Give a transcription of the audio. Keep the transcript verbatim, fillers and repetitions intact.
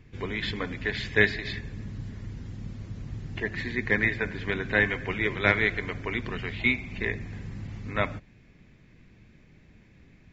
πολύ σημαντικές θέσεις και αξίζει κανείς να τις μελετάει με πολύ ευλάβεια και με πολύ προσοχή και να